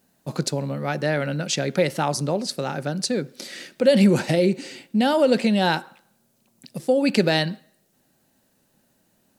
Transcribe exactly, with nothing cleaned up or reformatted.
Soccer tournament right there in a nutshell. You pay one thousand dollars for that event too. But anyway, now we're looking at a four-week event